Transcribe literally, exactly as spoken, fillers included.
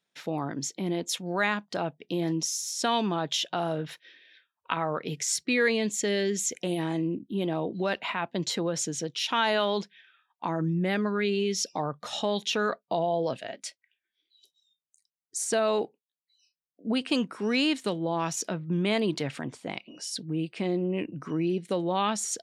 forms, and it's wrapped up in so much of our experiences and, you know, what happened to us as a child, our memories, our culture, all of it. So we can grieve the loss of many different things. We can grieve the loss